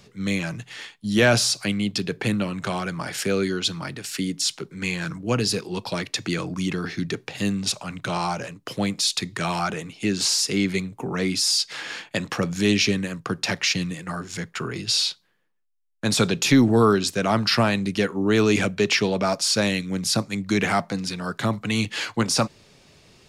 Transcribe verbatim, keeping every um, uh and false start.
man, yes, I need to depend on God in my failures and my defeats, but man, what does it look like to be a leader who depends on God and points to God and his saving grace and provision and protection in our victories? And so the two words that I'm trying to get really habitual about saying when something good happens in our company, when something